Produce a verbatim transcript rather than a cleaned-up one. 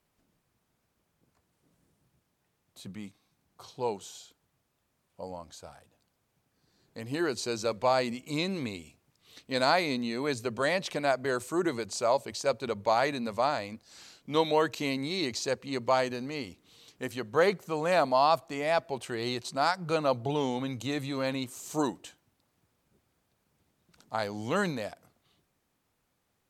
to be close alongside. And here it says, abide in me, and I in you, as the branch cannot bear fruit of itself except it abide in the vine, no more can ye except ye abide in me. If you break the limb off the apple tree, it's not going to bloom and give you any fruit. I learned that